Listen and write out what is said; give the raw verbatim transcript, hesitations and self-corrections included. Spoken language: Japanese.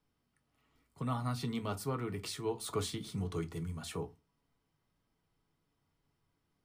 この話にまつわる歴史を少し紐解いてみましょう。